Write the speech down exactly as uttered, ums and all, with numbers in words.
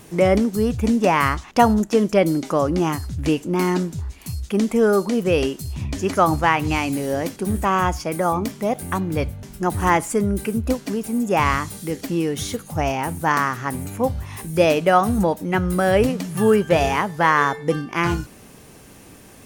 đến quý thính giả trong chương trình Cổ nhạc Việt Nam. Kính thưa quý vị, chỉ còn vài ngày nữa chúng ta sẽ đón Tết âm lịch. Ngọc Hà xin kính chúc quý thính giả được nhiều sức khỏe và hạnh phúc để đón một năm mới vui vẻ và bình an.